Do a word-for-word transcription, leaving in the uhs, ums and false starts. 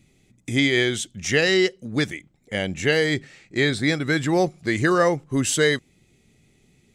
He is Jay Withy, and Jay is the individual, the hero who saved